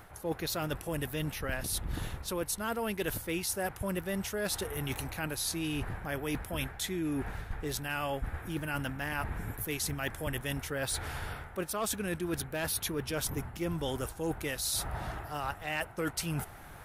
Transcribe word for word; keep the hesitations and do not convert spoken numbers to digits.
focus on the point of interest. So it's not only going to face that point of interest, and you can kind of see my waypoint two is now even on the map facing my point of interest, but it's also going to do its best to adjust the gimbal to focus uh, at thirteen